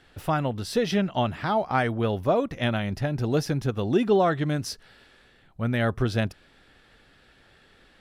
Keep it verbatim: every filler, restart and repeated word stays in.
The final decision on how I will vote, and I intend to listen to the legal arguments when they are presented.